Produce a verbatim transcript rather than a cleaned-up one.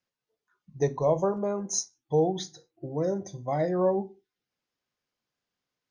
The government's post went viral.